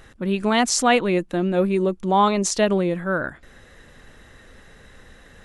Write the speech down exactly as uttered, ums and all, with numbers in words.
but he glanced slightly at them, though he looked long and steadily at her.